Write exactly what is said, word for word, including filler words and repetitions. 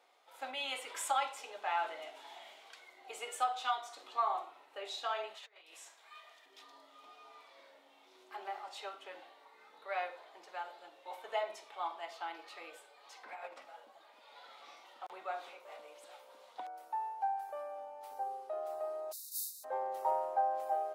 For me, is exciting about it is it's our chance to plant those shiny trees and let our children grow and develop them, or for them to plant their shiny trees, to grow and develop them, and we won't pick their leaves up.